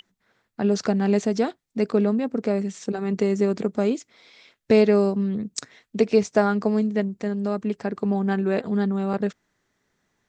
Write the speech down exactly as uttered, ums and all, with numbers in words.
a los canales allá de Colombia, porque a veces solamente es de otro país, pero mm, de que estaban como intentando aplicar como una, lue- una nueva